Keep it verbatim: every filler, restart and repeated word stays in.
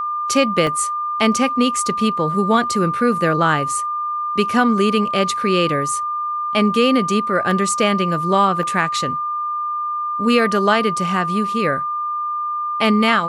tidbits, and techniques to people who want to improve their lives, become leading-edge creators, and gain a deeper understanding of law of attraction. We are delighted to have you here. And now,